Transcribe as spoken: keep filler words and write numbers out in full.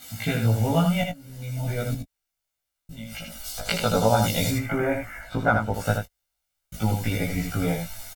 Keď dovolanie mimoriadne niečo. Keď to dovolanie existuje, sú tam v podstate tu existuje